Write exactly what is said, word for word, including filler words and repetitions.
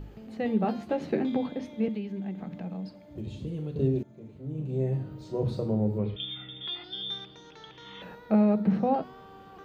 Was das für ein Buch ist, wir lesen einfach daraus. Bevor